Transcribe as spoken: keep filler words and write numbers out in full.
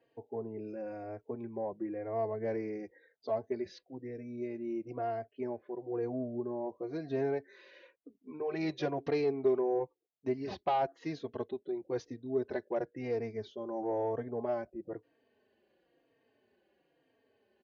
o con il con il mobile, no, magari so anche le scuderie di di macchine o Formule uno, cose del genere, noleggiano, prendono degli spazi, soprattutto in questi due tre quartieri che sono rinomati per